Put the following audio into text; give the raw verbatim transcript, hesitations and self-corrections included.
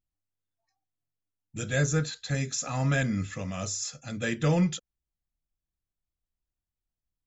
The desert takes our men from us, and they don't